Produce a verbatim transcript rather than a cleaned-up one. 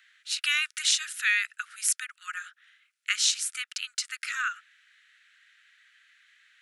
She gave the chauffeur a whispered order as she stepped into the car.